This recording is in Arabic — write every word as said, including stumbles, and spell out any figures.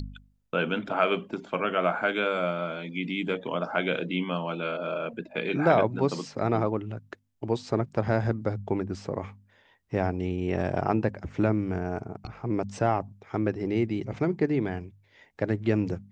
طيب انت حابب تتفرج على حاجة جديدة ولا حاجة قديمة، ولا بتح... ايه لا الحاجات اللي انت بص انا بتفضلها؟ هقول لك. بص انا اكتر حاجه احبها الكوميدي الصراحه. يعني آه، عندك افلام آه، محمد سعد، محمد هنيدي، افلام قديمه يعني كانت جامده.